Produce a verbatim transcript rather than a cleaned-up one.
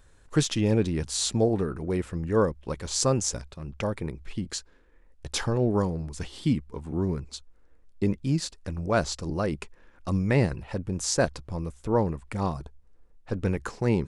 Christianity had smoldered away from Europe like a sunset on darkening peaks. Eternal Rome was a heap of ruins. In East and West alike, a man had been set upon the throne of God, had been acclaimed